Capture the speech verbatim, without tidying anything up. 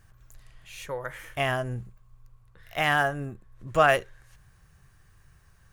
Sure. And, and, but